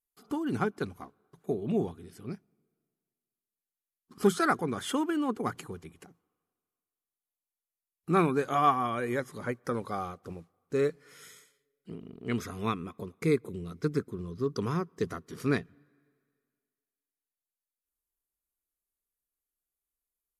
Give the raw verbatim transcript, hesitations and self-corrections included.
ストーリーに入ってるのかとこう思うわけですよね。そしたら今度は小便の音が聞こえてきた。なので、ああ、やつが入ったのかと思って、うん、M さんは、まあ、この K 君が出てくるのをずっと待ってたってですね。